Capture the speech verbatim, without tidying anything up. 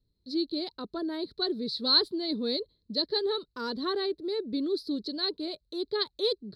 जी के अपन आँखि पर विश्वास नहि होनि जखन हम आधा राति में बिनु सूचना के एकाएक